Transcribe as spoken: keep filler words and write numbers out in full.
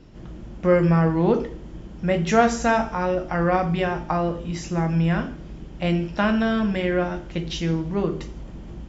Burmah Road, Madrasah Al Arabiah Al Islamiah and Tanah Merah Kechil Road.